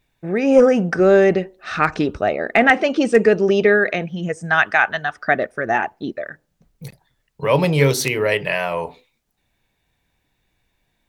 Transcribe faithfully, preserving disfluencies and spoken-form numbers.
really good hockey player. And I think he's a good leader, and he has not gotten enough credit for that either. Roman Josi right now,